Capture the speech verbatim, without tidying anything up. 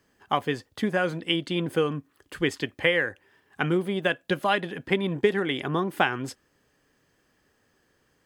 of his two thousand eighteen film Twisted Pair, a movie that divided opinion bitterly among fans